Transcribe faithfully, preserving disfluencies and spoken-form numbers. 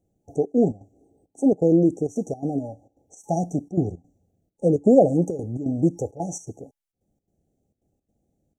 uno. Sono quelli che si chiamano stati puri. È l'equivalente di un bit classico.